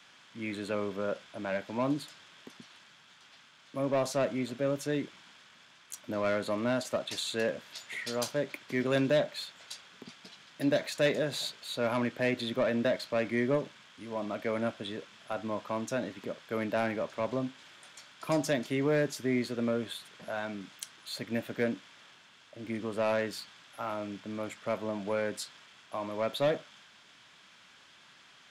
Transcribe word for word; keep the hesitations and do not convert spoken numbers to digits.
users over American ones. Mobile site usability, no errors on there, so that's just surf traffic. Google Index, index status, so how many pages you got indexed by Google. You want that going up as you add more content. If you got going down, you got a problem. Content keywords, these are the most um, significant in Google's eyes and the most prevalent words on the website.